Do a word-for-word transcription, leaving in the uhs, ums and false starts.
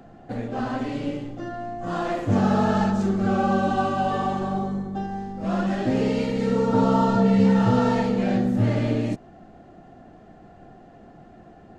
Everybody, I've got to go. Gonna leave you all behind and face.